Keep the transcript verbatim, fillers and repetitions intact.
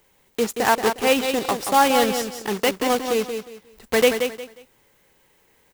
is the application of science and technology to predict